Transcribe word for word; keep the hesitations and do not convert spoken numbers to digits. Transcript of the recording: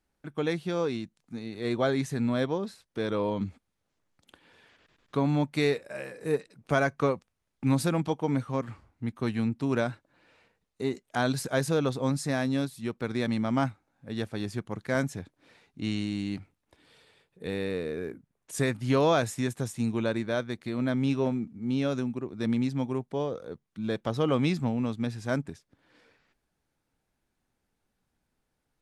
el colegio y, y- e igual hice nuevos, pero como que eh, eh, para co- conocer un poco mejor mi coyuntura, eh, al- a eso de los once años yo perdí a mi mamá. Ella falleció por cáncer y eh, se dio así esta singularidad de que un amigo mío de, un gru- de mi mismo grupo eh, le pasó lo mismo unos meses antes.